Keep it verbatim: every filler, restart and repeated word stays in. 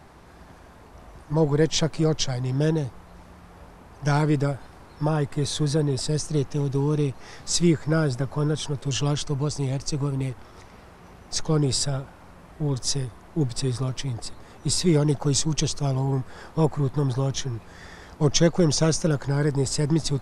mogu reći čak i očajni mene, Davida, majke Suzane, sestre Teodore, svih nas da konačno tužilaštvo Bosne i Hercegovine skloni sa ulice ubice i zločince i svi oni koji su učestvovali u ovom okrutnom zločinu. Očekujem sastanak naredne sedmice u